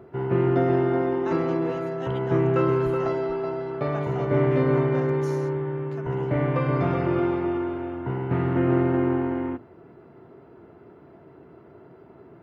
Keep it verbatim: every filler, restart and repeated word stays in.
Arlywydd yr Unol Daleithiau, Bartholomew Roberts, Cymru.